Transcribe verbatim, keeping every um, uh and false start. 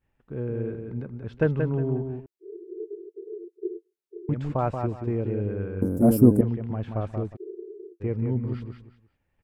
uh, estando no... muito fácil ter, uh, acho que é muito mais fácil ter números